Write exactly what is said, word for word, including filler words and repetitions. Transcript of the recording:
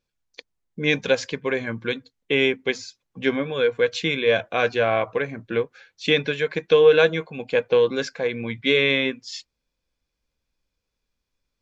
Mientras que, por ejemplo, en- eh, pues yo me mudé, fue a Chile, a- allá, por ejemplo, siento yo que todo el año como que a todos les cae muy bien.